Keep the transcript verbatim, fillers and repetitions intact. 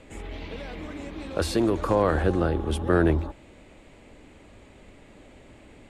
A single car headlight was burning.